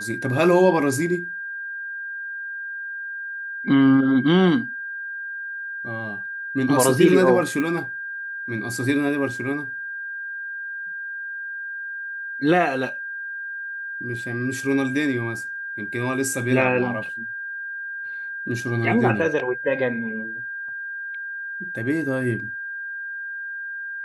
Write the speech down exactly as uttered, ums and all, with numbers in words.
طب هل هو برازيلي؟ امم اه. من اساطير برازيلي نادي اه. برشلونة؟ من اساطير نادي برشلونة؟ لا لا مش مش رونالدينيو مثلا؟ يمكن هو لسه بيلعب، لا لا مش معرفش. مش يا عم رونالدينيو. اعتذر واتجن. طب ايه طيب؟